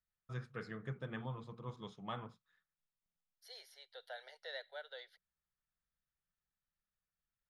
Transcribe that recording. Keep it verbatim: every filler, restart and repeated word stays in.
de expresión que tenemos nosotros los humanos. Sí, sí, totalmente de acuerdo. Y